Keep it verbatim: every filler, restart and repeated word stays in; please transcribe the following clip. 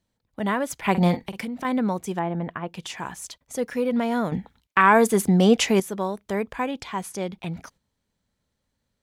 When I was pregnant, I couldn't find a multivitamin I could trust, so I created my own. Ours is made traceable, third-party tested, and